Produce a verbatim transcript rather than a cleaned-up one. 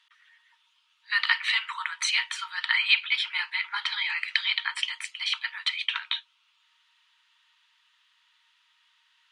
Wird ein Film produziert, so wird erheblich mehr Bildmaterial gedreht, als letztlich benötigt wird.